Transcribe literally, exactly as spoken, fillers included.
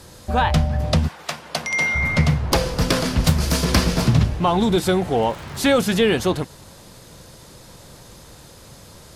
快！忙碌的生活，谁有时间忍受疼？